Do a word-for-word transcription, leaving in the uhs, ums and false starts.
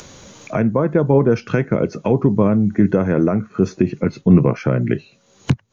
Ein Weiterbau der Strecke als Autobahn gilt daher langfristig als unwahrscheinlich.